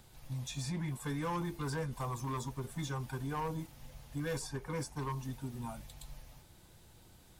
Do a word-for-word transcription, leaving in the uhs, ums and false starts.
Gli incisivi inferiori presentano sulla superficie anteriori diverse creste longitudinali.